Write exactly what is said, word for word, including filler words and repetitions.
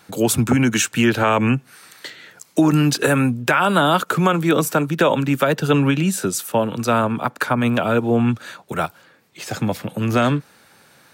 großen Bühne gespielt haben. Und ähm, danach kümmern wir uns dann wieder um die weiteren Releases von unserem upcoming Album oder ich sag mal von unserem.